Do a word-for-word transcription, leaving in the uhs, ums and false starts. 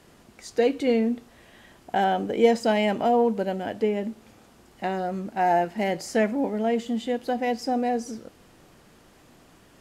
stay tuned. Um, but yes, I am old, but I'm not dead. Um, I've had several relationships. I've had some as